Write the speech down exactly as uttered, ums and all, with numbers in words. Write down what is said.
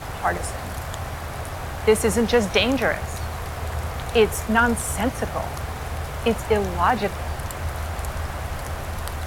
partisan. This isn't just dangerous. It's nonsensical. It's illogical.